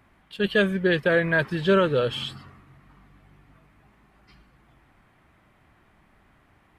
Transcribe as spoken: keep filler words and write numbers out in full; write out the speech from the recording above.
چه کسی بهترین نتیجه را داشت؟